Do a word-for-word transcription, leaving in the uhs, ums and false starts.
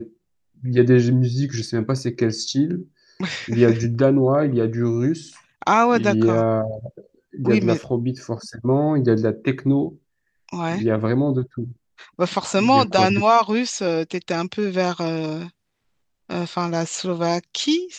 Il y a des musiques, je sais même pas c'est quel style. Il y a du danois, il y a du russe, Ah ouais, il y d'accord. a, il y a Oui, de mais l'afrobeat forcément, il y a de la techno, il ouais. y a vraiment de tout. Bah Il y forcément, a quoi? danois, russe, euh, t'étais un peu vers euh, euh, enfin la Slovaquie,